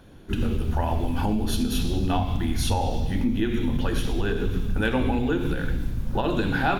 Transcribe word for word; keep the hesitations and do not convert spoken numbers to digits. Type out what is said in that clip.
of the problem. Homelessness will not be solved. You can give them a place to live, and they don't want to live there. A lot of them have